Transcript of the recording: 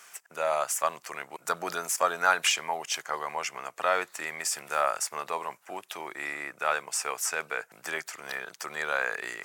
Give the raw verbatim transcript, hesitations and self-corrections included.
da stvarno turnir da bude stvari najljepše moguće kako ga možemo napraviti i mislim da smo na dobrom putu i dajemo sve od sebe. Direktor turnira je i